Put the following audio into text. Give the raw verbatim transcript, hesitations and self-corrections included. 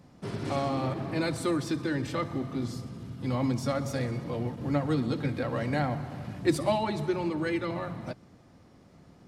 Uh, and I'd sort of sit there and chuckle because, you know, I'm inside saying, well, we're not really looking at that right now. It's always been on the radar.